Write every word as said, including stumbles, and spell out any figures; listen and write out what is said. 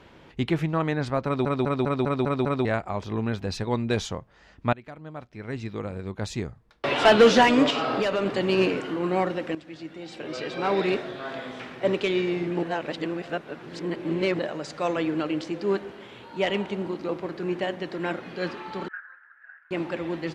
i que finalment es va traduir als alumnes de segon d'ESO. Mari Carme Martí, regidora d'Educació. Fa dos anys ja vam tenir l'honor que ens visités Francesc Mauri. En aquell moment neu a l'escola i una a l'institut, i ara hem tingut l'oportunitat de tornar i hem cregut des